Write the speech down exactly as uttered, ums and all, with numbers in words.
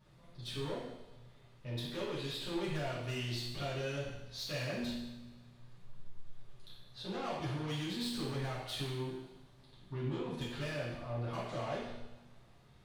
the tool. And to go with this tool, we have this platter stand. So now, before we use this tool, we have to remove the clamp on the hard drive.